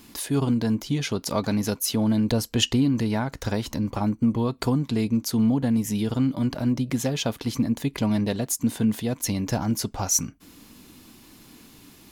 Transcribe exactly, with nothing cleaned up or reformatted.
führenden Tierschutzorganisationen, das bestehende Jagdrecht in Brandenburg grundlegend zu modernisieren und an die gesellschaftlichen Entwicklungen der letzten fünf Jahrzehnte anzupassen.